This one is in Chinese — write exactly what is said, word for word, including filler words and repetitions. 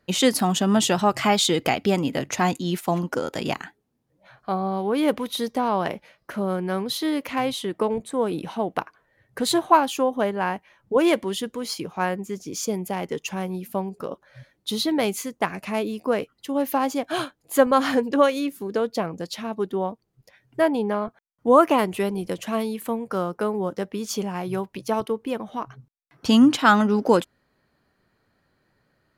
你是从什么时候开始改变你的穿衣风格的呀？呃，我也不知道诶，可能是开始工作以后吧。可是话说回来，我也不是不喜欢自己现在的穿衣风格，只是每次打开衣柜就会发现，啊，怎么很多衣服都长得差不多。那你呢？我感觉你的穿衣风格跟我的比起来有比较多变化。平常如果